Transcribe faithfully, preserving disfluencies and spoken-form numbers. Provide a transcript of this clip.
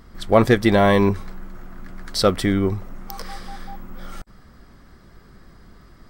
It's one fifty-nine, sub two.